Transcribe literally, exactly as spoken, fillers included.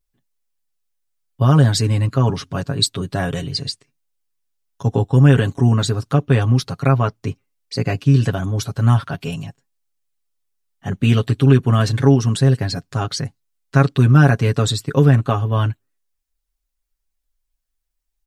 Vaaleansininen kauluspaita istui täydellisesti. Koko komeuden kruunasivat kapea musta kravatti sekä kiiltävän mustat nahkakengät. Hän piilotti tulipunaisen ruusun selkänsä taakse, tarttui määrätietoisesti ovenkahvaan